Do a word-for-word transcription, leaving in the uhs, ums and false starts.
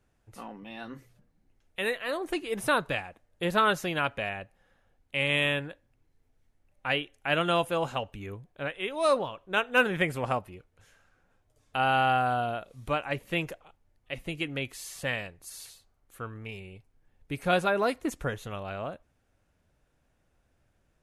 Oh, man. And I don't think... It's not bad. It's honestly not bad. And I I don't know if it'll help you. And I, it, well, it won't. None, none of the things will help you. Uh, but I think I think it makes sense for me because I like this person a lot.